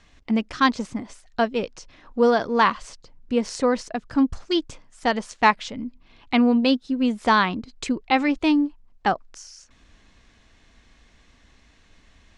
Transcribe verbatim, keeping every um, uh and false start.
and the consciousness of it will at last be a source of complete satisfaction and will make you resigned to everything else.